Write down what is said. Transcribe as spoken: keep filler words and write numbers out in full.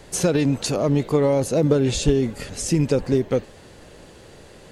Szerint amikor az emberiség szintet lépett